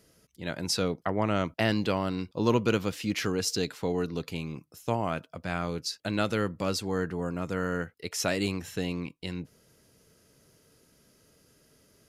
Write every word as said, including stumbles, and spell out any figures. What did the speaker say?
You know, and so I want to end on a little bit of a futuristic, forward-looking thought about another buzzword or another exciting thing in